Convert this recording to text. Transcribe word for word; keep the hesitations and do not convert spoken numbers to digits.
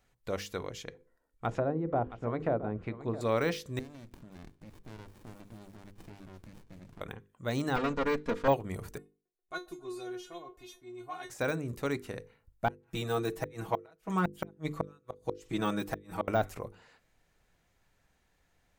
داشته باشه. مثلا یه بخشنامه کردن که گزارش نمیتونه و این الان داره اتفاق میفته. بعد تو گزارش ها و پیش بینی ها اکثرا اینطوره که بدبینانه ترین حالت رو مطرح میکنن و خوشبینانه ترین حالت رو.